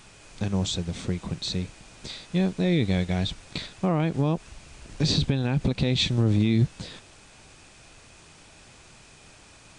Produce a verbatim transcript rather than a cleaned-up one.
and also the frequency. Yeah, there you go, guys. Alright, well, this has been an application review